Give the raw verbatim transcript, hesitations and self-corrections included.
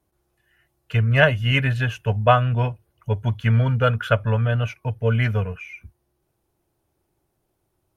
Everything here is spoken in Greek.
και μια γύριζε στον πάγκο όπου κοιμούνταν ξαπλωμένος ο Πολύδωρος.